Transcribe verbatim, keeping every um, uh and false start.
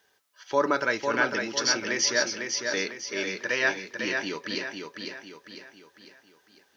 Forma tradicional forma de muchas iglesias de Eritrea y Etiopía.